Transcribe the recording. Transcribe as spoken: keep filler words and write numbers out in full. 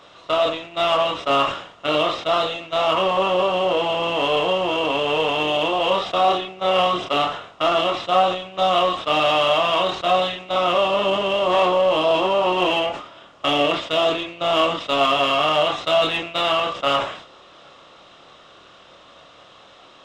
Salinaho sa, salinaho, salinaho sa, salinaho sa, salinaho, salinaho sa, salinaho sa.